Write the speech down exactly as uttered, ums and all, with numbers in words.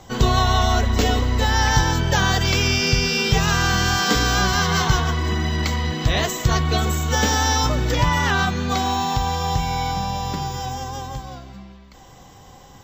Morte eu cantaria essa canção de amor.